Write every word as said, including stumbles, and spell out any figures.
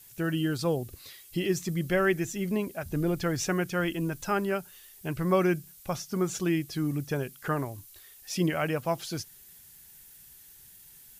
thirty years old. He is to be buried this evening at the military cemetery in Netanya and promoted posthumously to lieutenant colonel. Senior I D F officers